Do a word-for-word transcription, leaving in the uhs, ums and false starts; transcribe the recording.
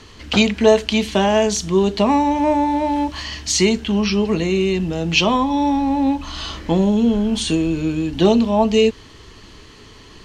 Qu'il pleuve, qu'il fasse beau temps, c'est toujours les mêmes gens. On se donne rendez-vous.